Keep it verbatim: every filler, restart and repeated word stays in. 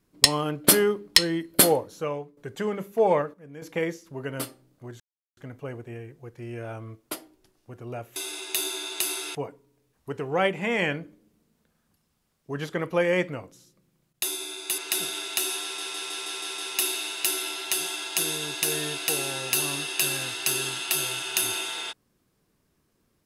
One, two, three, four. So the two and the four, in this case, we're gonna we're just gonna play with the with the um, with the left foot. With the right hand, we're just gonna play eighth notes. Two, three, four, one, two, three, four.